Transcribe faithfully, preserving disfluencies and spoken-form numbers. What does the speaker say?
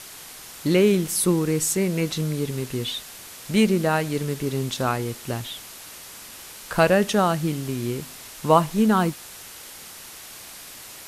Leyl Suresi Necm yirmi bir bir ila yirmi birinci ayetler. Kara cahilliği, vahyin aydınlığı